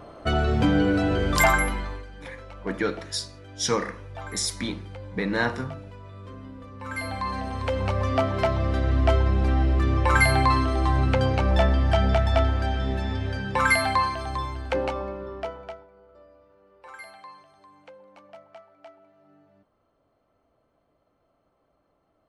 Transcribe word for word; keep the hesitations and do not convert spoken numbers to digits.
Coyotes, zorro, espino, venado.